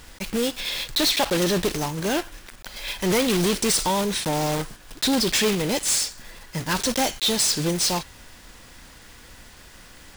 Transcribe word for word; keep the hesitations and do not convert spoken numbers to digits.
acne, just rub a little bit longer, and then you leave this on for two to three minutes, and after that just rinse off.